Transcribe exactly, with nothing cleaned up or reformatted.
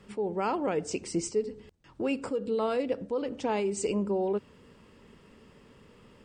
before railroads existed, we could load bullock drays in Gawler